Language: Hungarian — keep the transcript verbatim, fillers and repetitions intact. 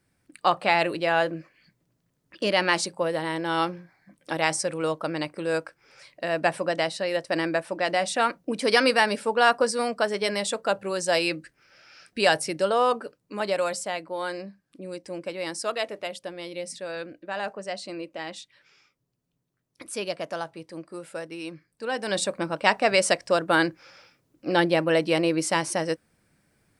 akár ugye a érem másik oldalán a, a rászorulók, a menekülők befogadása, illetve nem befogadása. Úgyhogy amivel mi foglalkozunk, az egy ennél sokkal prózaibb piaci dolog. Magyarországon nyújtunk egy olyan szolgáltatást, ami egyrésztről vállalkozásindítás, cégeket alapítunk külföldi tulajdonosoknak a ká ká vé szektorban, nagyjából egy ilyen évi száz-százötven